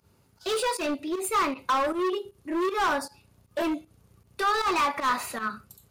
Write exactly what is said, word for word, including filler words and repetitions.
Ellos empiezan a oír ruidos en toda la casa.